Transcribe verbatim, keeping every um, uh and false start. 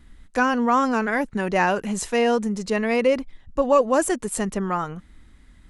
Gone wrong on Earth, no doubt, has failed and degenerated, but what was it that sent him wrong?